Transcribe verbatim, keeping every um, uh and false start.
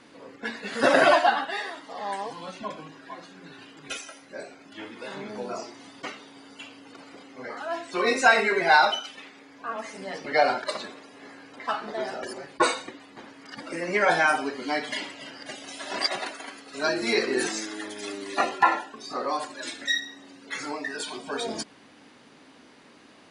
Okay. So inside here we have. We got oxygen. And then here I have liquid nitrogen. The idea is start off with because I want to do this one first.